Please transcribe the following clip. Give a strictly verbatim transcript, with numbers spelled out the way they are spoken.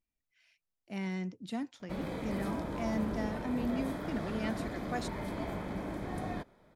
and gently, you know, and, uh, I mean, you you know, you answered her question.